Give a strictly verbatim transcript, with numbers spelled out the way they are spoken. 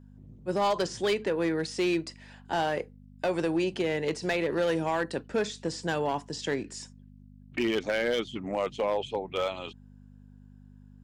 With all the sleet that we received uh, over the weekend, it's made it really hard to push the snow off the streets. It has, and what's also done is